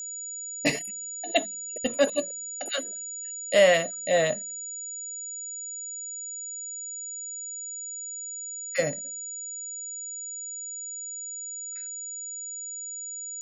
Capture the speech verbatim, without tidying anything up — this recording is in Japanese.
ええ、ええ、ええ。